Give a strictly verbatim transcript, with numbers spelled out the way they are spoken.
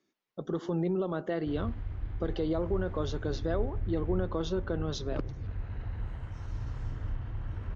Aprofundim la matèria, perquè hi ha alguna cosa que es veu i alguna cosa que no es veu.